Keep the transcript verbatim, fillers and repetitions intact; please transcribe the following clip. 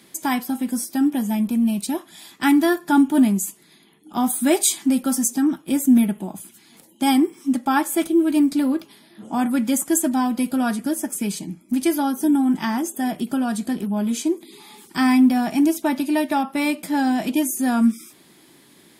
types of ecosystem present in nature and the components of which the ecosystem is made up of. Then the part second would include or would discuss about ecological succession, which is also known as the ecological evolution. And uh, in this particular topic, uh, it is um,